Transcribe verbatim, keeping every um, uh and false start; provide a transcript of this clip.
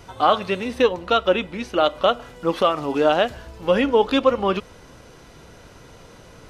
आगजनी से उनका करीब बीस लाख का नुकसान हो गया है। वहीं मौके पर मौजूद